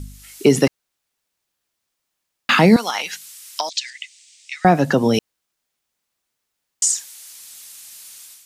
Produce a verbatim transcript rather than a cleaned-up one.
is the entire life altered irrevocably.